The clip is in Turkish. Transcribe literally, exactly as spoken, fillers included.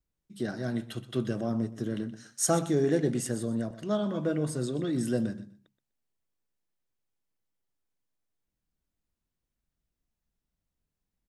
Ya yani tuttu devam ettirelim. Sanki öyle de bir sezon yaptılar ama ben o sezonu izlemedim.